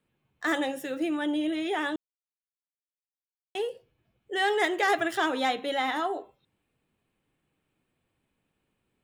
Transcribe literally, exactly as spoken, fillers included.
อ่านหนังสือพิมพ์วันนี้หรือยัง เรื่องนั้นกลายเป็นข่าวใหญ่ไปแล้ว